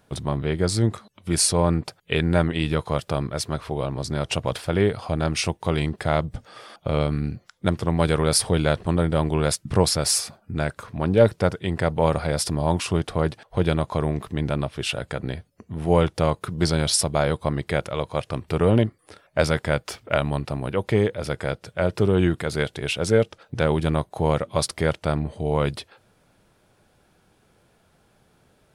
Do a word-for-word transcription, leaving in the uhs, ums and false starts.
nyolcban végezzünk, viszont én nem így akartam ezt megfogalmazni a csapat felé, hanem sokkal inkább, um, nem tudom magyarul ezt hogy lehet mondani, de angolul ezt processnek mondják, tehát inkább arra helyeztem a hangsúlyt, hogy hogyan akarunk minden nap viselkedni. Voltak bizonyos szabályok, amiket el akartam törölni, ezeket elmondtam, hogy oké, okay, ezeket eltöröljük ezért és ezért, de ugyanakkor azt kértem, hogy